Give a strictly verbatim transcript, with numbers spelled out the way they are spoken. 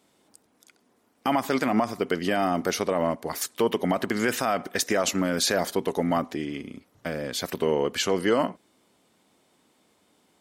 Άμα θέλετε να μάθετε, παιδιά, περισσότερα από αυτό το κομμάτι, επειδή δεν θα εστιάσουμε σε αυτό το κομμάτι, σε αυτό το επεισόδιο,